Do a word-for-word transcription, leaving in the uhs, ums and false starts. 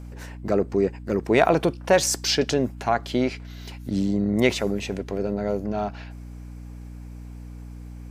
galopuje, galopuje, ale to też z przyczyn takich i nie chciałbym się wypowiadać na, na